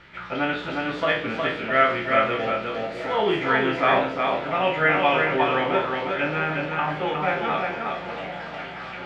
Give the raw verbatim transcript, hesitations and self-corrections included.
And then it's, and then it's siphon, it's the gravity fed that will, that will slowly drain this out, and I'll drain about a quarter of it, and then I'll fill it back up.